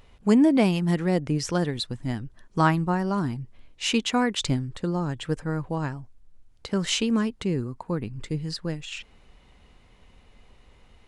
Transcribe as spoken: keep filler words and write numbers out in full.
When the dame had read these letters with him, line by line, she charged him to lodge with her a while, till she might do according to his wish.